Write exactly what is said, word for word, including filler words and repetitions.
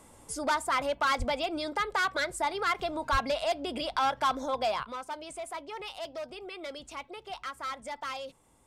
सुबह साढ़े पाँच बजे न्यूनतम तापमान शनिवार के मुकाबले एक डिग्री और कम हो गया। मौसम विशेषज्ञों ने एक दो दिन में नमी छटने के आसार जताए।